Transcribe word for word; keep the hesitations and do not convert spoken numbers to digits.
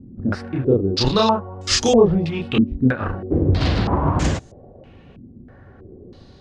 Интернет-журнала школа жизни точка ру.